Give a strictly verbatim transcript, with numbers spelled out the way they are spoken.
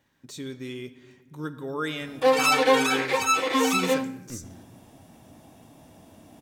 to the Gregorian calendar seasons.